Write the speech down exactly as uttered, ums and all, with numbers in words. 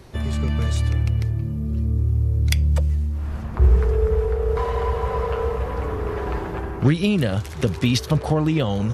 Capisco questo. Reina, the Beast from Corleone,